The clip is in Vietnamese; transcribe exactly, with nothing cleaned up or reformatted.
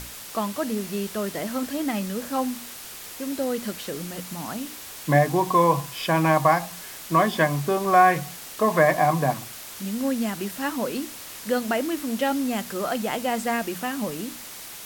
Còn có điều gì tồi tệ hơn thế này nữa không? Chúng tôi thực sự mệt mỏi. Mẹ của cô, Shana Park, nói rằng tương lai có vẻ ảm đạm. Những ngôi nhà bị phá hủy. Gần bảy mươi phần trăm nhà cửa ở dải Gaza bị phá hủy.